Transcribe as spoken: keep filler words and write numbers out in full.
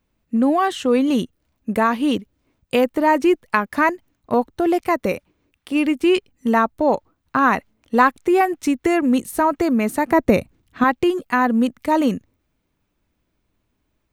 ᱱᱚᱣᱟ ᱥᱳᱭᱞᱤ ᱜᱟᱦᱤᱨ ᱮᱛᱚᱨᱟᱡᱤᱛ ᱟᱠᱷᱟᱱ, ᱚᱠᱛᱚ ᱞᱮᱠᱟᱛᱮ ᱠᱤᱨᱡᱤᱼᱞᱟᱯᱚᱜ ᱟᱨ ᱞᱟᱹᱠᱛᱤᱭᱟᱱ ᱪᱤᱛᱟᱹᱨ ᱢᱤᱫᱥᱟᱣᱛᱮ ᱢᱮᱥᱟ ᱠᱟᱛᱮ ᱦᱟᱹᱴᱤᱧ ᱟᱨ ᱢᱤᱫᱠᱟᱞᱤᱱ